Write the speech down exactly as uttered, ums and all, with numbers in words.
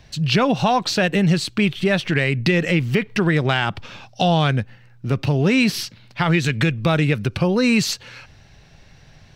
Joe Hogsett, in his speech yesterday, did a victory lap on the police, how he's a good buddy of the police.